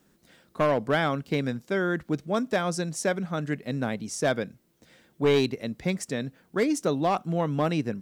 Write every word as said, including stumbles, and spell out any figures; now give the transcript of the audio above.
Carl Brown came in third with one thousand seven hundred ninety-seven. Wade and Pinkston raised a lot more money than